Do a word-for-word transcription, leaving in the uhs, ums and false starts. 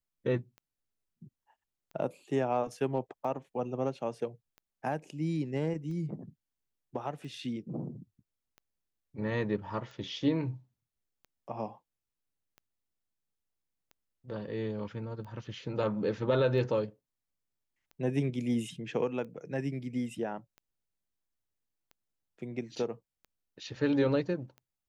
إد- هات لي عاصمة بحرف، ولا بلاش عاصمة. هات لي نادي بحرف الشين. نادي بحرف الشين. اه. ده ايه؟ هو في نادي بحرف الشين ده في بلد ايه طيب؟ نادي انجليزي، مش هقول لك بقى. نادي انجليزي يا عم، في ش... انجلترا. شيفيلد يونايتد.